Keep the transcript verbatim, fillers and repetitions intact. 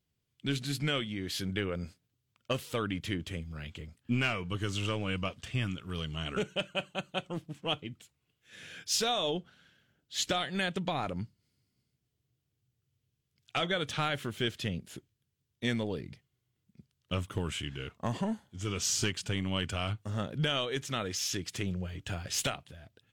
There's just no use in doing a thirty-two team ranking. No, because there's only about ten that really matter. Right. So, starting at the bottom, I've got a tie for fifteenth in the league. Of course you do. Uh-huh. Is it a sixteen-way tie? Uh-huh. No, it's not a sixteen-way tie. Stop that.